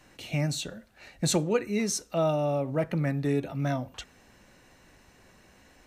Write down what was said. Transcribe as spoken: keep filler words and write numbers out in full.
cancer. And so what is a recommended amount?